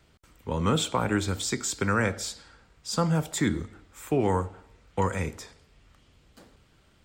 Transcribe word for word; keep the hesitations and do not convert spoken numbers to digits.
While most spiders have six spinnerets, some have two, four, or eight.